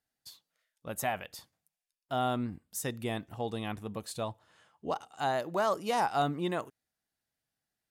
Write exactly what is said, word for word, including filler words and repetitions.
Let's have it. Um, said Ghent, holding onto the book still. Well, uh, well, yeah, um, you know,